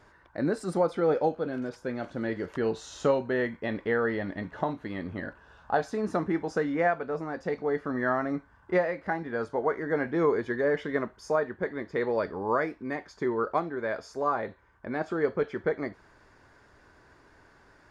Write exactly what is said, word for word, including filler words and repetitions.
And this is what's really opening this thing up to make it feel so big and airy and, and comfy in here. I've seen some people say, yeah, but doesn't that take away from your awning? Yeah, it kind of does, but what you're going to do is you're actually going to slide your picnic table like right next to or under that slide, and that's where you'll put your picnic